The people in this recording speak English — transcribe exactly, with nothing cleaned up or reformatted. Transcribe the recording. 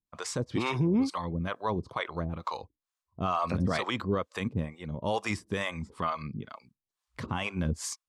the sets we mm-hmm. Star when that world was quite radical. Um, and right. so we grew up thinking, you know, all these things from, you know, kindness